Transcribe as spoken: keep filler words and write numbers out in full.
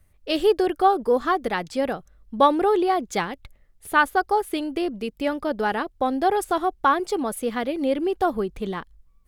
ଏହି ଦୁର୍ଗ ଗୋହାଦ୍ ରାଜ୍ୟର ବମ୍ରୌଲିୟା ଜାଟ୍, ଶାସକ ସିଂଦେବ୍ ଦ୍ୱିତୀୟଙ୍କ ଦ୍ୱାରା ପନ୍ଦରଶହ ପାଞ୍ଚ ମସିହାରେ ନିର୍ମିତ ହୋଇଥିଲା ।